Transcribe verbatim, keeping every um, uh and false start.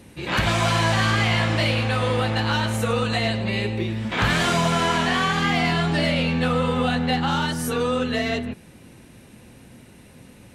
I know what I am, they know what they are, so let me be. I know what I am, they know what they are, so let me be.